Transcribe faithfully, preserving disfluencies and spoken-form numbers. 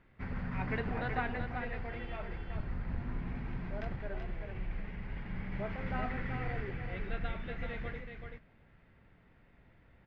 आकडे पुढे चालले चालले रेकॉर्डिंग चालू परत करत बटन दाबायचं एकदा दाबलं की रेकॉर्डिंग रेकॉर्डिंग